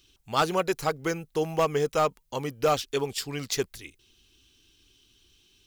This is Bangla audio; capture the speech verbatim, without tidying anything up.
মাঝমাঠে থাকবেন তোম্বা মেহতাব, অমিত দাস এবং সুনীল ছেত্রী।